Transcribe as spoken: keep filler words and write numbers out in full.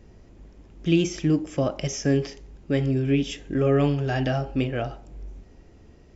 Please Look For Essence when YOU REACH Lorong Lada Merah